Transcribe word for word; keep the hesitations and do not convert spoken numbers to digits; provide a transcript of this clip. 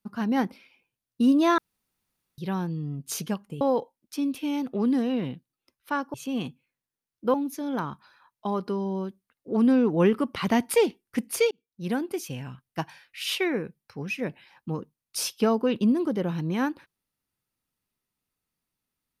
하면 "이냐?" 이런 직역돼 어 "今天" 오늘 파고시 "농즈러." 어 "너 오늘 월급 받았지? 그치?" 이런 뜻이에요. 그러니까 是不是 뭐 직역을 있는 그대로 하면